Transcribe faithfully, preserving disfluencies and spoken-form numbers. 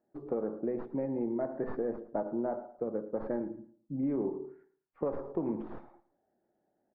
to replace many matrices but not to represent few frustums.